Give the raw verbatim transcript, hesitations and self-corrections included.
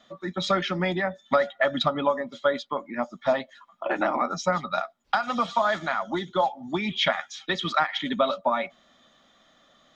for social media, like every time you log into Facebook, you have to pay. I don't know, I like the sound of that. At number five now, we've got WeChat. This was actually developed by